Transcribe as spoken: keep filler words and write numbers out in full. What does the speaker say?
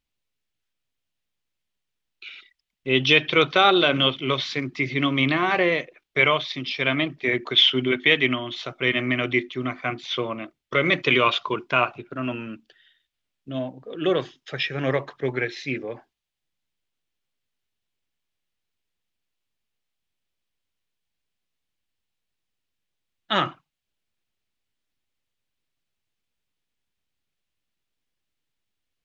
E Jethro Tull no- l'ho sentito nominare, però sinceramente que- sui due piedi non saprei nemmeno dirti una canzone. Probabilmente li ho ascoltati, però non... no. Loro facevano rock progressivo. Ah,